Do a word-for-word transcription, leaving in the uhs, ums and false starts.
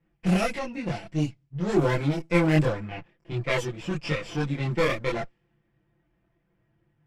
Tra i candidati, due uomini e una donna, che in caso di successo diventerebbe la